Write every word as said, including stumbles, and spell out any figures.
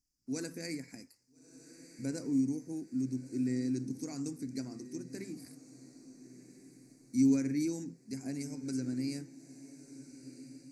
ولا في اي حاجه. بداوا يروحوا للدكتور عندهم في الجامعه، دكتور التاريخ، يوريهم دي انهي حقبه زمنيه،